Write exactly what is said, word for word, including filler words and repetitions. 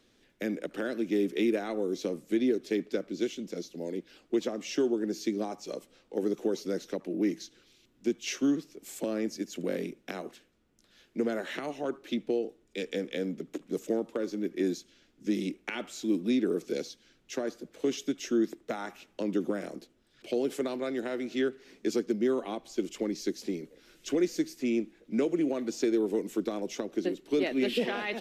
and apparently gave eight hours of videotaped deposition testimony, which I'm sure we're going to see lots of over the course of the next couple of weeks. The truth finds its way out. No matter how hard people, and, and the, the former president is the absolute leader of this, tries to push the truth back underground. Polling phenomenon you're having here is like the mirror opposite of twenty sixteen. twenty sixteen, nobody wanted to say they were voting for Donald Trump because it was politically... Yeah, the shy